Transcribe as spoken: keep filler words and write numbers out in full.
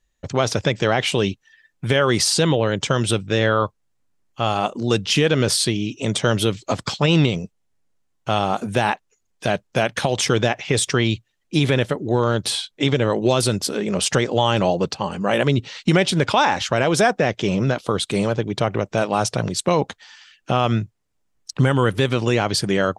Northwest. I think they're actually very similar in terms of their uh, legitimacy, in terms of of claiming uh, that that that culture, that history, even if it weren't, even if it wasn't, you know, straight line all the time, right? I mean, you mentioned the Clash, right? I was at that game, that first game. I think we talked about that last time we spoke. Um, I remember it vividly. Obviously, the Eric